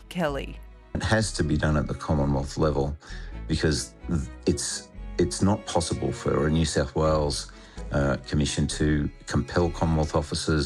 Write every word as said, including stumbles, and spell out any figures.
Kelly. It has to be done at the Commonwealth level because it's it's not possible for a New South Wales uh, Commission to compel Commonwealth officers